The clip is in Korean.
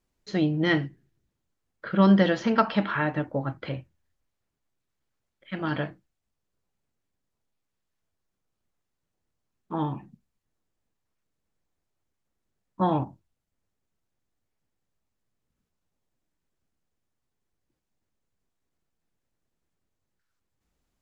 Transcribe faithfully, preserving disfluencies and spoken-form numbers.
수 있는 그런 데를 생각해 봐야 될 것 같아. 테마를. 어, 어,